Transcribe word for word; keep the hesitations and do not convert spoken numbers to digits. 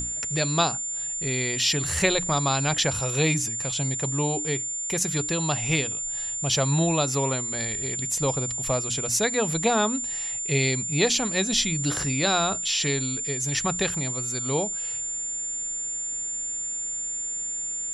הקדמה של חלק מהמענק שאחרי זה, כך שהם יקבלו כסף יותר מהר, מה שאמור לעזור להם לצלוח את התקופה הזו של הסגר, וגם יש שם איזושהי דחייה של, זה נשמע טכני אבל זה לא,